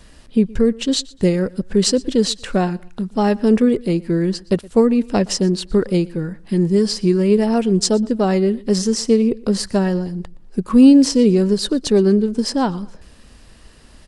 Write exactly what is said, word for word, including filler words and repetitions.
He purchased there a precipitous tract of five hundred acres at forty-five cents per acre, and this he laid out and subdivided as the city of Skyland, the Queen City of the Switzerland of the South.